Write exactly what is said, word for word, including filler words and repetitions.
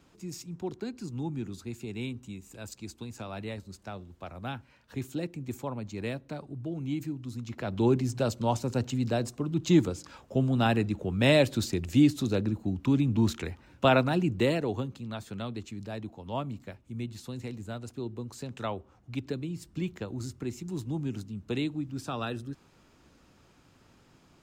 Esses importantes números referentes às questões salariais no estado do Paraná refletem de forma direta o bom nível dos indicadores das nossas atividades produtivas, como na área de comércio, serviços, agricultura e indústria. Paraná lidera o ranking nacional de atividade econômica e medições realizadas pelo Banco Central, o que também explica os expressivos números de emprego e dos salários do